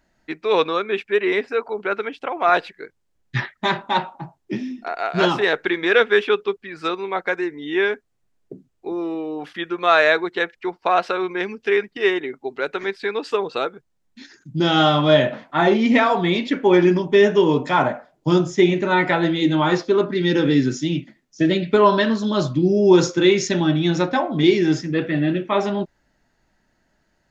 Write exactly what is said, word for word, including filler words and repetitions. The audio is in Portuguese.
e tornou a minha experiência completamente traumática. A- a- Assim, Não, a primeira vez que eu tô pisando numa academia, o filho do uma égua quer que eu faça o mesmo treino que ele, completamente sem noção, sabe? não, é. Aí realmente, pô, ele não perdoou. Cara, quando você entra na academia, ainda mais pela primeira vez assim, você tem que pelo menos umas duas, três semaninhas, até um mês, assim, dependendo, e fazendo um